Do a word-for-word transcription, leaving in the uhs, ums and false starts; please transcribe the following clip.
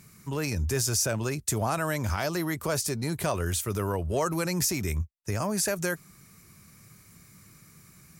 Assembly and disassembly to honoring highly requested new colors for their award-winning seating, they always have their